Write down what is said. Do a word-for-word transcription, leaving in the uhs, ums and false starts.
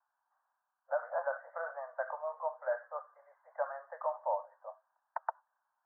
La villa si presenta come un complesso stilisticamente composito.